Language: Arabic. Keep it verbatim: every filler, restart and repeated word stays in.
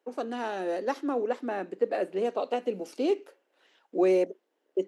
معروفة إنها لحمة ولحمة بتبقى اللي هي تقطيعة البفتيك وبت